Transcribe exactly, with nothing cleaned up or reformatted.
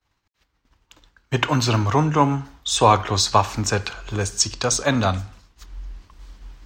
Mit unserem rundum sorglos Waffenset lässt sich das ändern.